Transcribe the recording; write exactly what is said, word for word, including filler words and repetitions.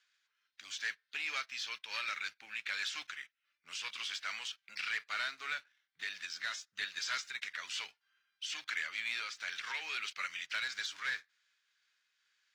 que usted privatizó toda la red pública de Sucre. Nosotros estamos reparándola del, desgaste, del desastre que causó. Sucre ha vivido hasta el robo de los paramilitares de su red.